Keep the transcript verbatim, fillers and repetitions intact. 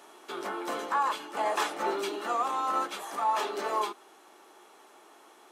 I ask the Lord to follow.